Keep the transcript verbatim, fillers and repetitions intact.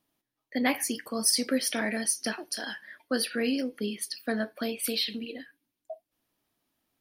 The next sequel, "Super Stardust Delta", was re-released for the PlayStation Vita.